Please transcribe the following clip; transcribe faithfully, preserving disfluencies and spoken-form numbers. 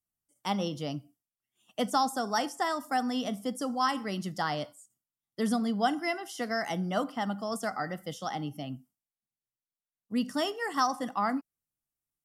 and aging. It's also lifestyle friendly and fits a wide range of diets. There's only one gram of sugar and no chemicals or artificial anything. Reclaim your health and arm